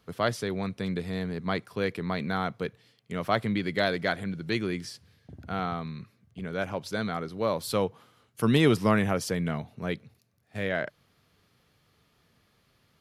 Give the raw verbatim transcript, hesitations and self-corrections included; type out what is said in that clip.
if I say one thing to him, it might click, it might not. But, you know, if I can be the guy that got him to the big leagues, um, you know, that helps them out as well. So for me, it was learning how to say no. Like, hey, I